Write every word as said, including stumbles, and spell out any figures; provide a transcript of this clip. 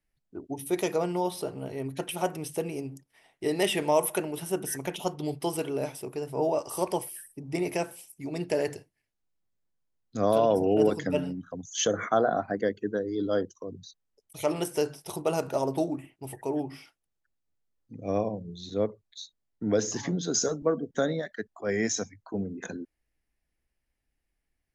والفكره كمان ان هو اصلا يعني ما كانش في حد مستني ان، يعني ماشي معروف كان مسلسل بس ما كانش حد منتظر اللي هيحصل كده، فهو خطف الدنيا كده في يومين ثلاثه، خلى اه الناس كلها وهو تاخد بالها، كان خمستاشر حلقة حاجة كده، ايه لايت خالص. خلى الناس تاخد بالها بقى على طول ما فكروش. اه بالظبط. بس في مسلسلات برضو تانية كانت كويسة في الكوميدي، خلي